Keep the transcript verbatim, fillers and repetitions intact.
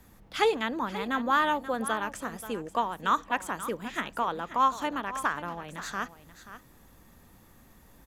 ถ้าอย่างนั้นหมอแนะนำว่าเราควรจะรักษาสิวก่อนเนาะรักษาสิวให้หายก่อนแล้วก็ค่อยมารักษารอยนะคะ